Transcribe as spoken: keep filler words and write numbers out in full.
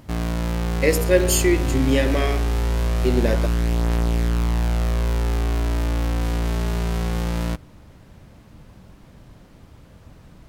Extrême sud du Myanmar et de la Tanzanie.